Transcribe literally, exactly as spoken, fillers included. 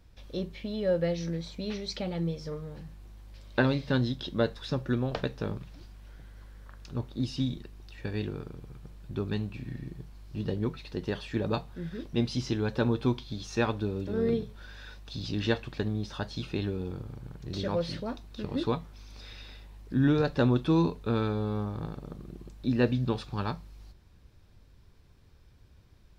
Et puis euh, bah, je le suis jusqu'à la maison. Alors il t'indique bah, tout simplement en fait, euh, donc ici tu avais le domaine du, du daimyo puisque tu as été reçu là-bas, mm-hmm. même si c'est le hatamoto qui sert de, de oui. qui gère tout l'administratif et le les qui gens reçoit. qui, qui mm-hmm. reçoit. Le hatamoto, euh, il habite dans ce coin-là.